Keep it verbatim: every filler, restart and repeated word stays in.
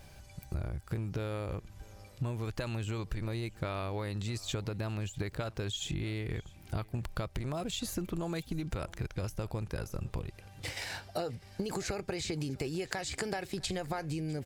Când mă învârteam în jurul primăriei ca O N G și o dădeam în judecată și acum ca primar și sunt un om echilibrat. Cred că asta contează în politică. Uh, Nicușor, președinte, e ca și când ar fi cineva din